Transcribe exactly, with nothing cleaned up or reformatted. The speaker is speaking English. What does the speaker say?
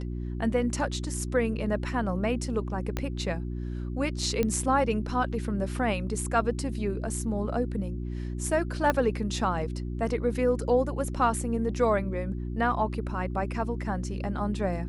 and then touched a spring in a panel made to look like a picture, which, in sliding partly from the frame, discovered to view a small opening, so cleverly contrived that it revealed all that was passing in the drawing-room now occupied by Cavalcanti and Andrea.